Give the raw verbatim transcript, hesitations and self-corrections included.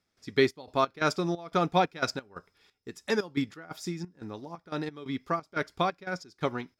It's the baseball podcast on the Locked On Podcast Network. It's M L B draft season, and the Locked On M L B Prospects podcast is covering